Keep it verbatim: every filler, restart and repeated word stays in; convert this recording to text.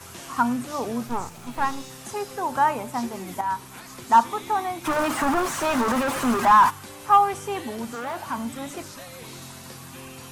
광주 오 도, 부산 칠 도가 예상됩니다. 낮부터는 기온이 조금씩 오르겠습니다. 서울 십오 도, 광주 십 도,